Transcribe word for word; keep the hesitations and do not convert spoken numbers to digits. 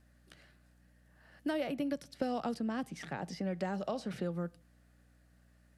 Nou ja, ik denk dat het wel automatisch gaat. Dus inderdaad, als er veel wordt